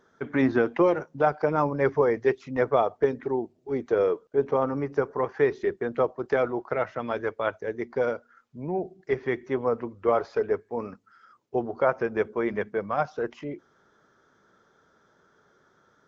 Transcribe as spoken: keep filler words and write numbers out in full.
Prinzător, dacă n-au nevoie de cineva pentru, uite, pentru o anumită profesie, pentru a putea lucra așa mai departe. Adică nu efectiv mă duc doar să le pun o bucată de pâine pe masă, ci